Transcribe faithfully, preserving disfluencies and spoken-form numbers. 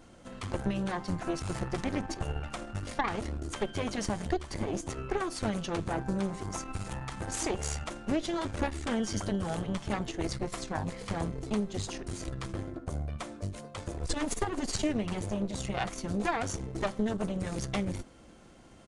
but may not increase profitability. five. Spectators have good taste, but also enjoy bad movies. six. Regional preference is the norm in countries with strong film industries. So instead of assuming, as the industry axiom does, that nobody knows anything,